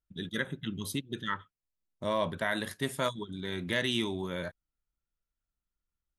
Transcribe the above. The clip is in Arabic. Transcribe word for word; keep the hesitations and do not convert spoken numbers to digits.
الجرافيك البسيط بتاع اه بتاع الاختفاء والجري و...